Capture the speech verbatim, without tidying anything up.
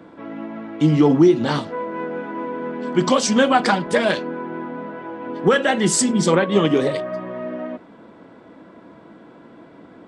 in your way now. Because you never can tell whether the sin is already on your head.